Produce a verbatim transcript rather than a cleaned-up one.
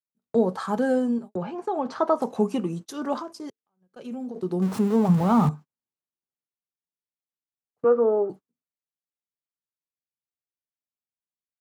어 다른 어 행성을 찾아서 거기로 이주를 하지 않을까 이런 것도 너무 궁금한 거야. 그래서